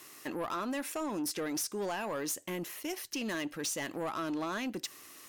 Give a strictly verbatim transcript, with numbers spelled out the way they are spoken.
were on their phones during school hours, and fifty-nine percent were online between